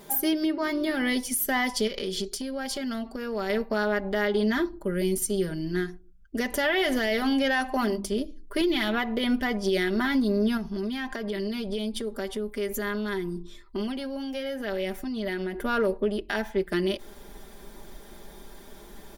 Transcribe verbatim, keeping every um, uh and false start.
Asiimibwa nnyo olw'ekisa kye, ekitiibwa kye n'okwewaayo kw'abadde alina ku lw'ensi yonna. Gatereza ayongerako nti Queen abadde mpagi y'amaanyi nnyo mu myaka gyonna egy'enkyukakyuka ez'amaanyi omuli Bungereza we yafunira amatwale okuli Africa ne